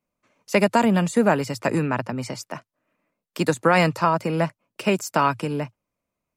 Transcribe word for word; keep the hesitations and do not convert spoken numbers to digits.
sekä tarinan syvällisestä ymmärtämisestä. Kiitos Brian Tartille, Kate Starkille